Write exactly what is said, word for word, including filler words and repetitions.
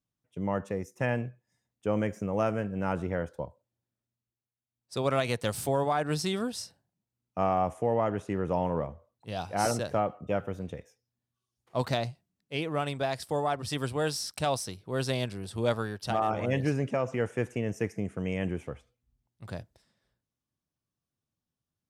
Jamar Chase ten, Joe Mixon eleven, and Najee Harris twelve. So what did I get there? Four wide receivers? Uh, four wide receivers all in a row. Yeah. Adams, set. Kupp, Jefferson, Chase. Okay. Eight running backs, four wide receivers. Where's Kelsey? Where's Andrews? Whoever your tight end uh, Andrews is. And Kelsey are fifteen and sixteen for me. Andrews first. Okay.